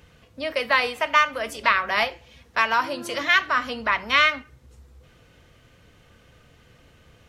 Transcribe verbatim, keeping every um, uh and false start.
Như cái giày sandal vừa chị bảo đấy. Và nó hình chữ H và hình bản ngang.